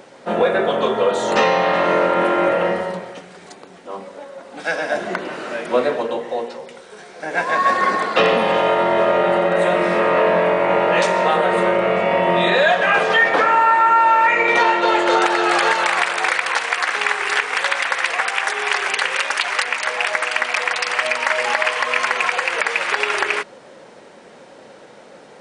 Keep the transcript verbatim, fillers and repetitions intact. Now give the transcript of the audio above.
Puede conductos. No. Puede voto ocho.